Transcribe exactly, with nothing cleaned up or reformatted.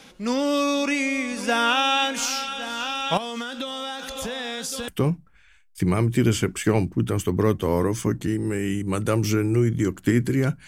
Αυτό θυμάμαι τη ρεσεψιόν που ήταν στον πρώτο όροφο και είμαι η Μαντάμ Ζενού ιδιοκτήτρια